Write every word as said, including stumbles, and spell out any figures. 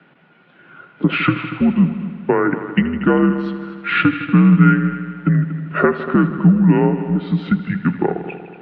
Das Schiff wurde bei Ingalls Shipbuilding in Pascagoula, Mississippi gebaut.